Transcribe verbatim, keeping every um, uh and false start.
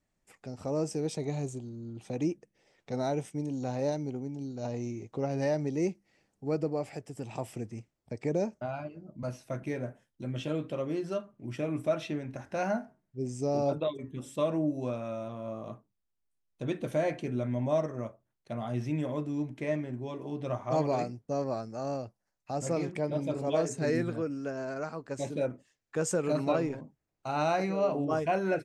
كان خلاص يا باشا جهز الفريق، كان عارف مين اللي هيعمل ومين اللي هي كل واحد هيعمل ايه. وبدأ بقى في حتة الحفر دي، فاكرها؟ ايوه بس فاكرها لما شالوا الترابيزه وشالوا الفرش من تحتها بالظبط. وبداوا يكسروا. آه، طب انت فاكر لما مره كانوا عايزين يقعدوا يوم كامل جوه الاوضه راح عملوا طبعا ايه؟ طبعا اه. حصل فاكر كان كسروا ميه خلاص هيلغوا ال- راحوا كسر. كسر كسر كسر المية. م- كسر ايوه المية. وخلى